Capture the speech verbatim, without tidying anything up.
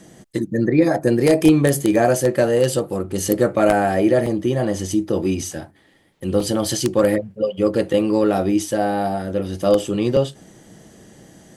Sí, Tendría, tendría que investigar acerca de eso porque sé que para ir a Argentina necesito visa. Entonces no sé si, por ejemplo, yo que tengo la visa de los Estados Unidos,